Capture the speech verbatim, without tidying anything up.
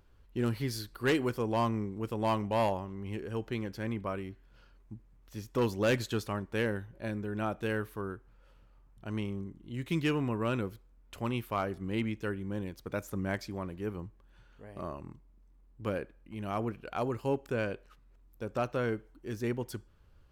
you know, he's great with a long with a long ball. I mean, he'll ping it to anybody. Those legs just aren't there, and they're not there for. I mean, you can give him a run of twenty-five, maybe thirty minutes, but that's the max you want to give him. Right. Um, but you know, I would I would hope that that Tata is able to